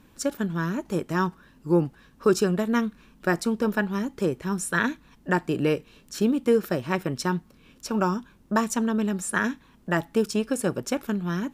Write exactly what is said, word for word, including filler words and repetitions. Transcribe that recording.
chất văn hóa thể thao gồm hội trường đa năng và trung tâm văn hóa thể thao xã đạt tỷ lệ chín mươi tư phẩy hai phần trăm, trong đó ba trăm năm mươi lăm xã đạt tiêu chí cơ sở vật chất văn hóa